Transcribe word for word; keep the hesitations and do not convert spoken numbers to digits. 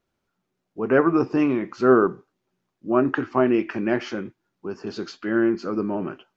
Whatever the thing exurbed, one could find a connection with his experience of the moment.